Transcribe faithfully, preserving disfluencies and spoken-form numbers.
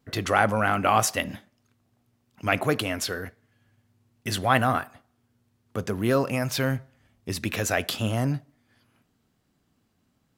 to drive around Austin? My quick answer is why not? But the real answer is because I can,